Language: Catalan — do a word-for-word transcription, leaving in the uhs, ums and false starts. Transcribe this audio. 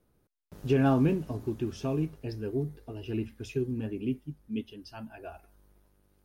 Generalment el cultiu sòlid és degut a la gelificació d'un medi líquid mitjançant agar.